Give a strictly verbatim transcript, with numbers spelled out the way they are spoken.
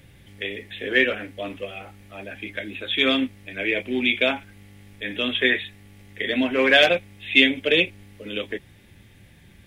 eh, severos en cuanto a, a la fiscalización en la vía pública. Entonces queremos lograr siempre con el objetivo